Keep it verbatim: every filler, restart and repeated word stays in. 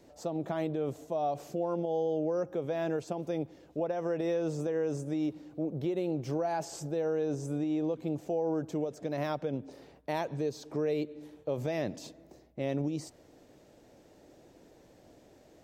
some kind of uh, formal work event or something, whatever it is. There is the getting dressed. There is the looking forward to what's going to happen at this great event. And we